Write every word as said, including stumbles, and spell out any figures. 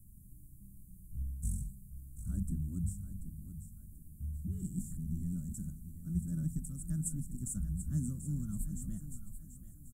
Halt den Mund, halt den Mund, halt den Mund. Hey, ich rede hier, Leute. Und ich werde euch jetzt was ganz Wichtiges sagen. Also Ohren aufgesperrt.